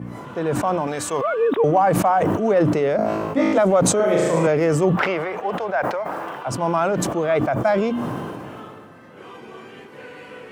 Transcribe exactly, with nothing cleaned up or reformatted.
téléphone, on est sur Wi-Fi ou L T E, puis que la voiture est sur le réseau privé Autodata, à ce moment-là, tu pourrais être à Paris,